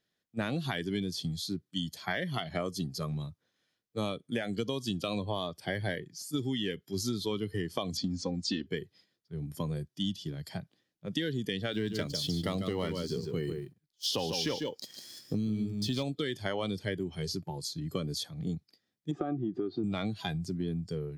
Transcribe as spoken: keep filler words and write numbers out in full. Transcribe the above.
南海这边的情势比台海还要紧张吗？那两个都紧张的话，台海似乎也不是说就可以放轻松戒备，所以我们放在第一题来看。那第二题等一下就会讲秦刚对外记者会首秀，嗯，其中对台湾的态度还是保持一贯的强硬。第三题则是南韩这边的